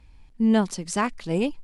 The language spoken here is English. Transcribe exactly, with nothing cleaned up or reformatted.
Not exactly.